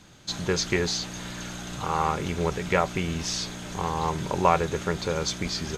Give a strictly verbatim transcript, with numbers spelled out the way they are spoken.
discus, uh, even with the guppies, um, a lot of different uh, species